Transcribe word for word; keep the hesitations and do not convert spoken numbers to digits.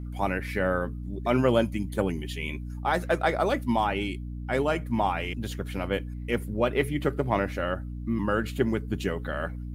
Punisher, unrelenting killing machine. I I, I liked my I liked my description of it. If what if you took the Punisher, merged him with the Joker,